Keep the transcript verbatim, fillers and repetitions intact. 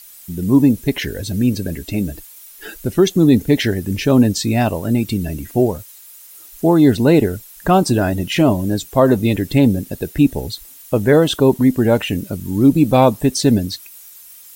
the moving picture as a means of entertainment. The first moving picture had been shown in Seattle in eighteen ninety-four. Four years later, Considine had shown, as part of the entertainment at the People's, a Veriscope reproduction of Ruby Bob Fitzsimmons